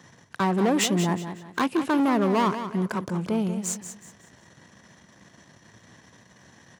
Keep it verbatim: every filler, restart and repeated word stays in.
I have a notion that I can find out a lot in a couple of days.